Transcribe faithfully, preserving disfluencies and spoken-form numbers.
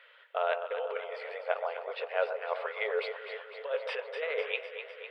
Uh, nobody is using that language and hasn't now for years. But today,